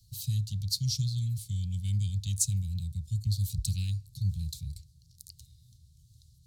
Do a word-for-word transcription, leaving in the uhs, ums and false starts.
fällt die Bezuschussung für November und Dezember in der Überbrückungshilfe drei komplett weg.